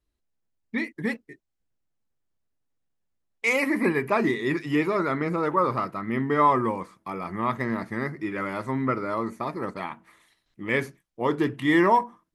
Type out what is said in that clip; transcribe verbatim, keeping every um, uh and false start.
Sí, sí, ese es el detalle. Y y eso también estoy de acuerdo. O sea, también veo los, a las nuevas generaciones y de verdad son verdaderos desastres. O sea, ves, hoy te quiero.